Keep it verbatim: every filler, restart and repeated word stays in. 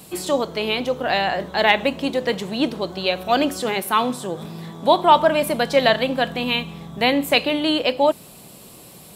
जो होते हैं, जो अरेबिक की जो तजवीद होती है, फोनिक्स जो हैं, साउंड्स जो, वो प्रॉपर वे से बच्चे लर्निंग करते हैं। देन सेकेंडली एक और